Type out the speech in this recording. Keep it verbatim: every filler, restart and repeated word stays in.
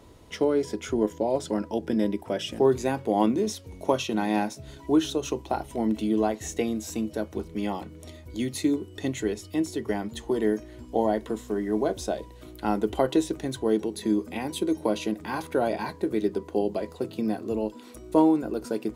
choice, a true or false, or an open-ended question. For example, on this question I asked, which social platform do you like staying synced up with me on? YouTube, Pinterest, Instagram, Twitter, or I prefer your website. Uh, the participants were able to answer the question after I activated the poll by clicking that little phone that looks like it's